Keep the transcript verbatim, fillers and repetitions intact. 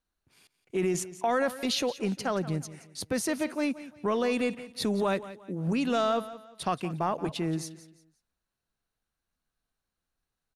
It is artificial intelligence, specifically related to what we love talking about, which is